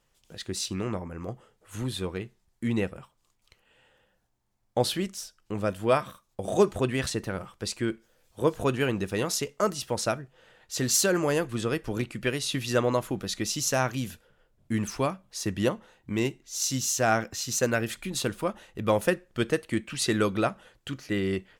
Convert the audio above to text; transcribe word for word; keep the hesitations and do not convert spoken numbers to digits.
Parce que sinon, normalement, vous aurez une erreur. Ensuite, on va devoir reproduire cette erreur. Parce que reproduire une défaillance, c'est indispensable. C'est le seul moyen que vous aurez pour récupérer suffisamment d'infos. Parce que si ça arrive une fois, c'est bien. Mais si ça, si ça n'arrive qu'une seule fois, eh ben en fait, peut-être que tous ces logs-là, toutes les,